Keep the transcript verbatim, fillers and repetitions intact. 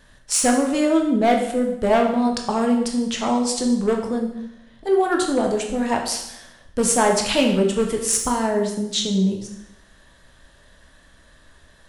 Somerville, Medford, Belmont, Arlington, Charleston, Brooklyn, and one or two others perhaps, besides Cambridge with its spires and chimneys.